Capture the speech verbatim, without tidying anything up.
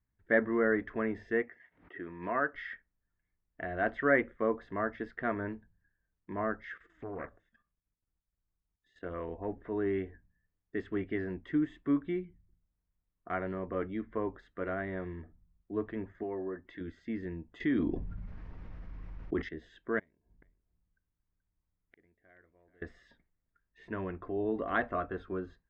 February twenty-sixth to March. Uh, that's right, folks, March is coming, March fourth. So hopefully this week isn't too spooky. I don't know about you folks, but I am looking forward to season two, which is spring. Getting tired of all this snow and cold. I thought this was